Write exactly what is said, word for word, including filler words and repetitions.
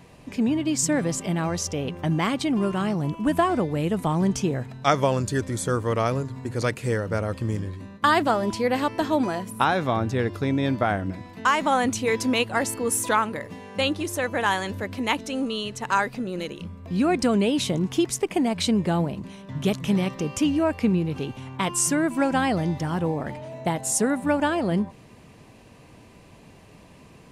Community service in our state. Imagine Rhode Island without a way to volunteer. I volunteer through Serve Rhode Island because I care about our community. I volunteer to help the homeless. I volunteer to clean the environment. I volunteer to make our schools stronger. Thank you, Serve Rhode Island, for connecting me to our community. Your donation keeps the connection going. Get connected to your community at serve rhode island dot org. That's Serve Rhode Island